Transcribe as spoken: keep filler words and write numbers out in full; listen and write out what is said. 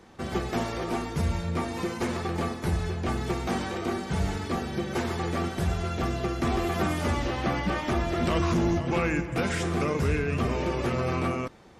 Nahubay deshtaveyo